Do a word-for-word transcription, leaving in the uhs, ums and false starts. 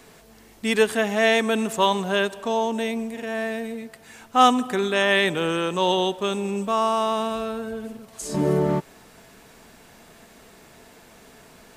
die de geheimen van het koninkrijk aan kleinen openbaart.